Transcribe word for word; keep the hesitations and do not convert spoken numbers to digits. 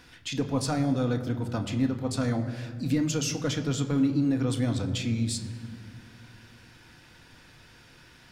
Ci dopłacają do elektryków, tam ci nie dopłacają i wiem, że szuka się też zupełnie innych rozwiązań. Ci